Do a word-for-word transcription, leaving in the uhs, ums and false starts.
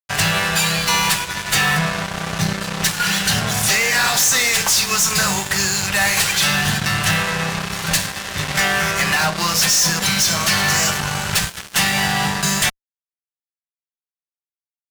They all said she was no good age, and I was a silver-tongued devil.